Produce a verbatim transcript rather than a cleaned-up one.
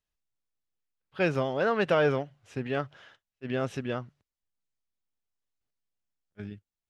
Présent. Ouais, non, mais t'as raison. C'est bien. C'est bien, c'est bien. Vas-y.